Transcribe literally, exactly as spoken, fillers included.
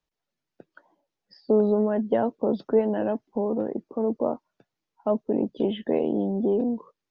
Isuzuma ryakozwe na raporo ikorwa hakurikijwe iyi ngingo